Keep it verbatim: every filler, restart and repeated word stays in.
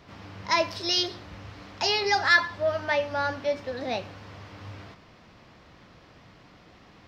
Actually, I didn't look up for my mom to do it.